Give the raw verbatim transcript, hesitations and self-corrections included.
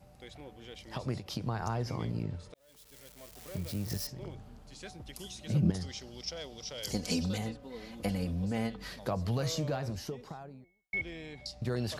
Help me to keep my eyes on you. In Jesus' name. Amen. And amen. And amen. God bless you guys. I'm so proud of you. During this